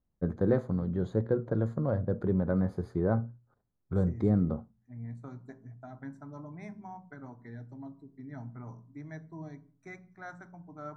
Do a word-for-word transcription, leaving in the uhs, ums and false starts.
El teléfono, yo sé que el teléfono es de primera necesidad, lo Sí, entiendo. en eso te- estaba pensando lo mismo, pero quería tomar tu opinión. Pero dime tú, ¿eh, ¿qué clase de computadora